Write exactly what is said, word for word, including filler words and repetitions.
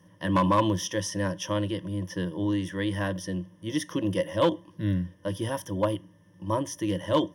And my mum was stressing out trying to get me into all these rehabs, and you just couldn't get help. Mm. Like, you have to wait months to get help.